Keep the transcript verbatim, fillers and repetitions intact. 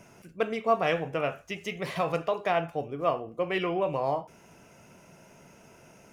มันมีความหมายกับผม แต่แบบจริง ๆ แมว มันต้องการผมหรือเปล่า ผมก็ไม่รู้อะหมอ